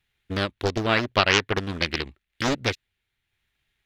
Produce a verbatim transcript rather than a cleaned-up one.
എന്ന് പൊതുവായി പറയപ്പെടുന്നുണ്ടെങ്കിലും ഈ